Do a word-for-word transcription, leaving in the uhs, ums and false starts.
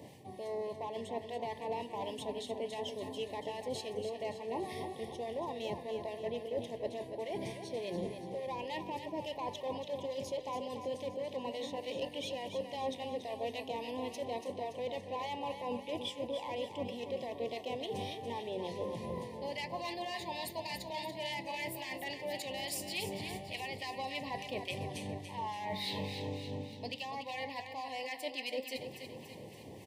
তো পালং শাকটা দেখালাম, পালং শাকের সাথে যা সবজি কাটা আছে সেগুলোও দেখালাম। তো চলো আমি এখন তরকারিগুলো ঝপাঝপ করে সেরে নিই। তো রান্নার ফাঁকে ফাঁকে কাজকর্ম তো চলছে, তার মধ্যে থেকেও তোমাদের সাথে একটু শেয়ার করতে আসলাম যে তরকারিটা কেমন হয়েছে। দেখো তরকারিটা প্রায় আমার কমপ্লিট, শুধু আর একটু ঘেঁটে তরকারিটাকে আমি নামিয়ে নেব। তো দেখো বন্ধুরা, সমস্ত কাজকর্ম সেরে একেবারে স্নান টান করে চলে আসছি। এবারে যাবো আমি ভাত খেতে। আর ওদিকে আমার বরের ভাত খাওয়া হয়ে গেছে, টিভি দেখছে।